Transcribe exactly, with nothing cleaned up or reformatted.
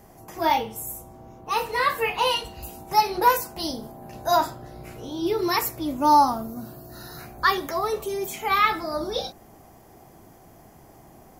Twice. That's not for it. Then must be. Ugh, you must be wrong. I'm going to travel. Me